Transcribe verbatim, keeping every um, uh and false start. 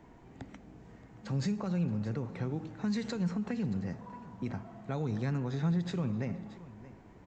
정신과적인 문제도 결국 현실적인 선택의 문제이다 라고 얘기하는 것이 현실치료인데,